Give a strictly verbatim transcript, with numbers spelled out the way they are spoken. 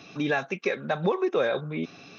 đi làm tiết kiệm năm bốn mươi tuổi ông Mỹ